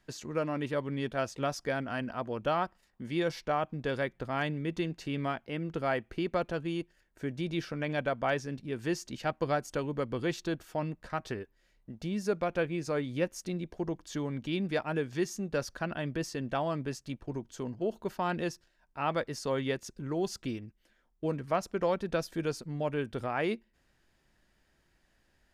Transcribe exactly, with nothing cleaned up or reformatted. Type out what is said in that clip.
bist oder noch nicht abonniert hast, lass gern ein Abo da. Wir starten direkt rein mit dem Thema M drei P Batterie. Für die, die schon länger dabei sind, ihr wisst, ich habe bereits darüber berichtet von CATL. Diese Batterie soll jetzt in die Produktion gehen. Wir alle wissen, das kann ein bisschen dauern, bis die Produktion hochgefahren ist, aber es soll jetzt losgehen. Und was bedeutet das für das Model drei?